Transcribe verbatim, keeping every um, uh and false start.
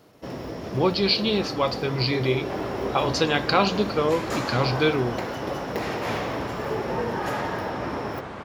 Młodzież nie jest łatwym jury, a ocenia każdy krok i każdy ruch.